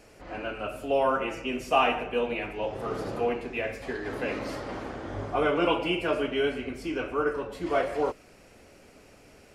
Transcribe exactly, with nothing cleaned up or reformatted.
And then the floor is inside the building envelope versus going to the exterior face. Other little details we do is you can see the vertical two by four